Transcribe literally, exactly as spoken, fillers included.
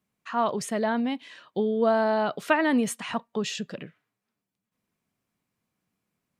صحة وسلامة و وفعلًا يستحقوا الشكر.